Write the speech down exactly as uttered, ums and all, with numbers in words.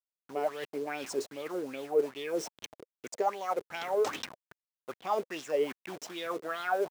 might recognize this motor, know what it is. It's got a lot of power. The pump is a P T O valve.